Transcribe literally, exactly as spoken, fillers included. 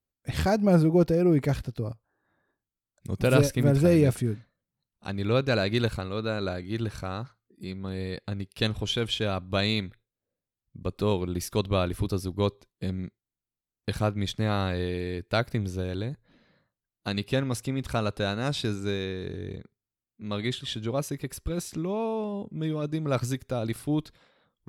אחד מהזוגות האלו ייקח את התואר. נוטה להסכים איתך. ועל זה יהיה הפיוד. אני לא יודע להגיד לך, אני לא יודע להגיד לך, אם אני כן חושב שהבאים בתור לזכות באליפות הזוגות, הם אחד משני הטקטים זה אלה. אני כן מסכים איתך לטענה שזה מרגיש לי שג'ורסיק אקספרס לא מיועדים להחזיק את האליפות,